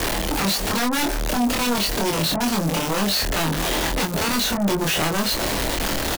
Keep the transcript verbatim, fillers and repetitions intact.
Es troba entre les pedres més antigues que encara són dibuixades